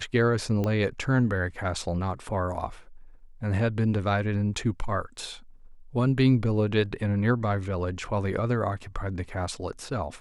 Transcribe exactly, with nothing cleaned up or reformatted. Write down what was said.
garrison lay at Turnberry Castle not far off, and had been divided in two parts, one being billeted in a nearby village while the other occupied the castle itself.